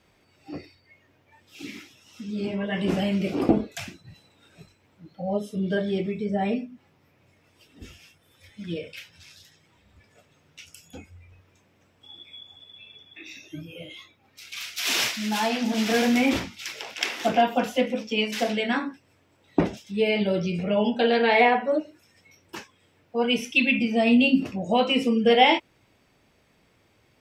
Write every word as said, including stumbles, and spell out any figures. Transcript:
ये वाला डिज़ाइन देखो, बहुत सुंदर ये भी डिज़ाइन। ये ये नाइन हंड्रेड में फटाफट से परचेज कर लेना। ये लो जी, ब्राउन कलर आया अब, और इसकी भी डिज़ाइनिंग बहुत ही सुंदर है।